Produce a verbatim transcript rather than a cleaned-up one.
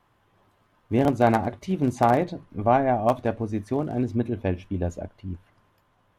Während seiner aktiven Zeit war er auf der Position eines Mittelfeldspielers aktiv.